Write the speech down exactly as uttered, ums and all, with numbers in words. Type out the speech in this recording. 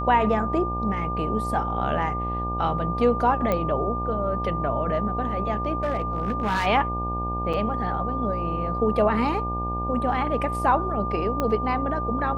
qua giao tiếp mà kiểu sợ là uh, mình chưa có đầy đủ uh, trình độ để mà có thể giao tiếp với lại người nước ngoài á, thì em có thể ở với người khu châu Á. Khu châu Á thì cách sống rồi kiểu người Việt Nam ở đó cũng đông